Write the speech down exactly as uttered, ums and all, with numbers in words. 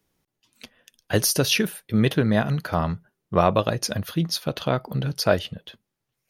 Als das Schiff im Mittelmeer ankam, war bereits ein Friedensvertrag unterzeichnet.